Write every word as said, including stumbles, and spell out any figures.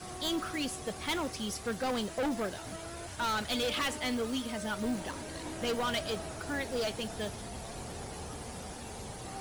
increased the penalties for going over them, um, and it has, and the league has not moved on it. They want to. It currently, I think the